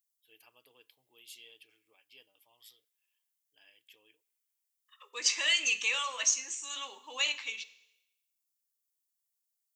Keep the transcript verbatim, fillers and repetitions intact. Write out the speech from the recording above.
所以他们都会通过一些就是软件的方式来交友。我觉得你给了我新思路，我也可以。